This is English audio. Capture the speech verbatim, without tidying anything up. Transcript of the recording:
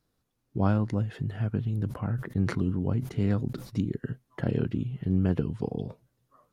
Wildlife inhabiting the park include white-tailed deer, coyote, and meadow vole.